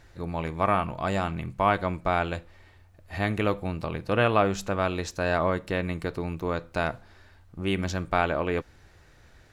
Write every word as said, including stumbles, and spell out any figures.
kun mä olin varannut ajan niin paikan päälle, henkilökunta oli todella ystävällistä ja oikein niin tuntui, että viimeisen päälle oli jo